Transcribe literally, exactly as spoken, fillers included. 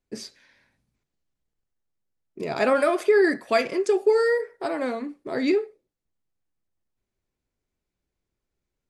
Yeah, I don't know if you're quite into horror. I don't know. Are you?